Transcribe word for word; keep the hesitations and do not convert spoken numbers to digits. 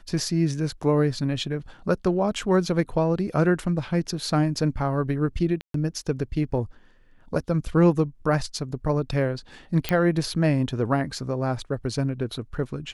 to seize this glorious initiative. Let the watchwords of equality uttered from the heights of science and power be repeated in the midst of the people. Let them thrill the breasts of the proletaires and carry dismay into the ranks of the last representatives of privilege.